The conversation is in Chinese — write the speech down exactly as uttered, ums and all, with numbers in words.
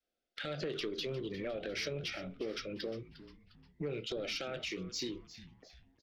它在酒精饮料的生产过程中用作杀菌剂。